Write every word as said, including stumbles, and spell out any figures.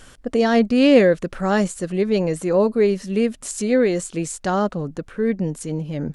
But the idea of the price of living as the Orgreaves lived seriously startled the prudence in him.